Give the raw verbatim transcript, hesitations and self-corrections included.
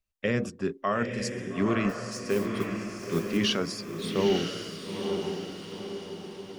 Add the artist Yuri Sevcuk to Tisha's soul.